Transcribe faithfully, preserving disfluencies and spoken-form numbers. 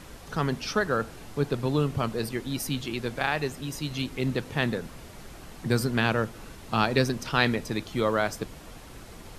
common trigger with the balloon pump is your E C G. The V A D is E C G independent. It doesn't matter. Uh, it doesn't time it to the Q R S. The